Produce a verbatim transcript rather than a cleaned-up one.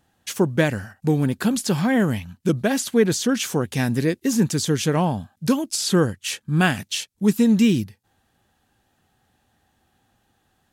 for better. But when it comes to hiring, the best way to search for a candidate isn't to search at all. Don't search, match with Indeed.